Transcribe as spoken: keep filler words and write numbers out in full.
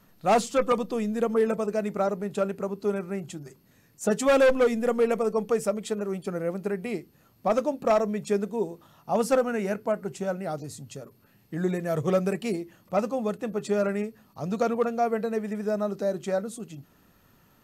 రాష్ట్ర ప్రభుత్వం ఇందిరమ్మ ఇళ్ల పథకాన్ని ప్రారంభించాలని ప్రభుత్వం నిర్ణయించింది. సచివాలయంలో ఇందిరమ్మ ఇళ్ల పథకంపై సమీక్ష నిర్వహించిన రేవంత్ రెడ్డి పథకం ప్రారంభించేందుకు అవసరమైన ఏర్పాట్లు చేయాలని ఆదేశించారు. ఇళ్లు లేని అర్హులందరికీ పథకం వర్తింప చేయాలని, అందుకు అనుగుణంగా వెంటనే విధి విధానాలు తయారు చేయాలని సూచించారు.